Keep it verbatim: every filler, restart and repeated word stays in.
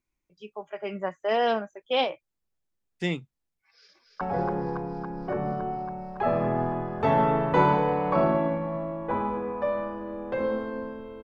de confraternização, não sei o quê? Sim.